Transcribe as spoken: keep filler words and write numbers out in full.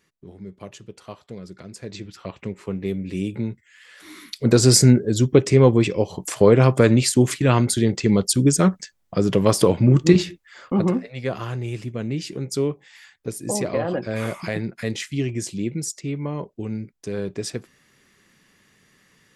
homöopathische Betrachtung, also ganzheitliche Betrachtung von dem legen. Und das ist ein super Thema, wo ich auch Freude habe, weil nicht so viele haben zu dem Thema zugesagt. Also da warst du auch mutig. Mhm. Hat einige, ah nee, lieber nicht und so. Das ist oh, ja gerne. auch äh, ein, ein schwieriges Lebensthema und äh, deshalb